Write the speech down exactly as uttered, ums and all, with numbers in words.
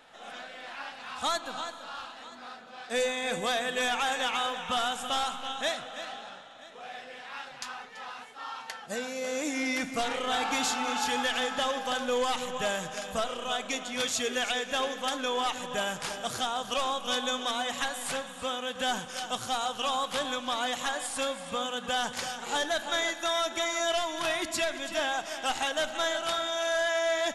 خدم ايه ويلي على عباس طه ويلي على عباس طه ايه فرق جيوش العدا وظل وحده فرق جيوش العدا وظل وحده خاض روض ما يحس ببرده خاض روض ما يحس ببرده حلف ما يذوق يروي كبده حلف ما يروي